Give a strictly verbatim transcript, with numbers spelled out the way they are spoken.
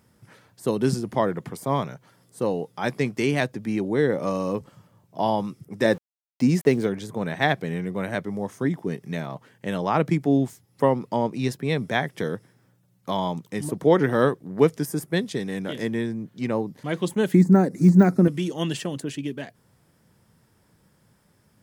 So this is a part of the persona. So I think they have to be aware of um, that these things are just going to happen, and they're going to happen more frequent now. And a lot of people from um, E S P N backed her um, and supported her with the suspension. And yeah. and then you know Michael Smith, he's not he's not going to be on the show until she get back.